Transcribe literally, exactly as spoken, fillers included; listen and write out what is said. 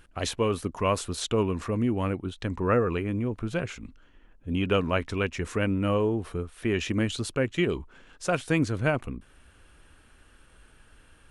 I suppose the cross was stolen from you while it was temporarily in your possession, and you don't like to let your friend know for fear she may suspect you. Such things have happened.